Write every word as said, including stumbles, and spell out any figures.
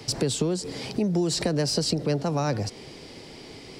as pessoas em busca dessas cinquenta vagas.